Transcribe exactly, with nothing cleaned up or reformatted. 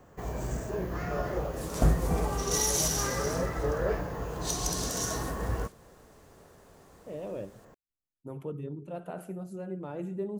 É, ué. Não podemos tratar assim nossos animais e denunciar